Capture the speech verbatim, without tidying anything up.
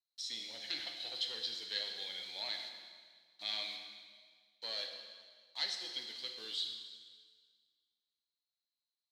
seeing whether or not Paul George is available and in the lineup. Um, but I still think the Clippers